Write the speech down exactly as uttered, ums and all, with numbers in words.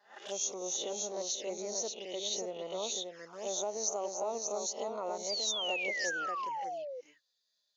resolucions en expedients de protecció de menors, les dades del qual consten a l'annex d'aquest edicte.